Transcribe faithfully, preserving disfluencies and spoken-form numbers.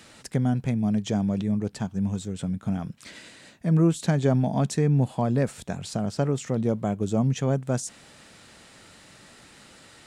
که من پیمان جمالی اون رو تقدیم حضورتون میکنم. امروز تجمعات مخالف در سراسر استرالیا برگزار می شود و